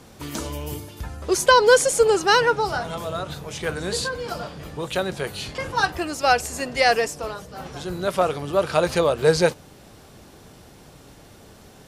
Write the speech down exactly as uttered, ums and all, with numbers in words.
Ustam nasılsınız? Merhabalar. Merhabalar, hoş geldiniz. Volkan İpek. Ne farkınız var sizin diğer restoranlardan? Bizim ne farkımız var? Kalite var, lezzet.